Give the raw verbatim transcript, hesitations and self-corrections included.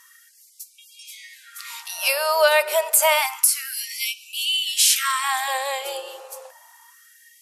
You were content to let me shine.